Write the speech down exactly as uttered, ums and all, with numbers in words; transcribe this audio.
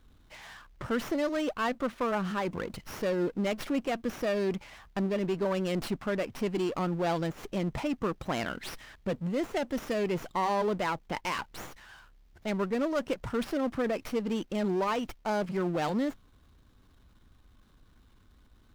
Personally, I prefer a hybrid. So next week episode, I'm going to be going into productivity on wellness in paper planners. But this episode is all about the apps. And we're going to look at personal productivity in light of your wellness.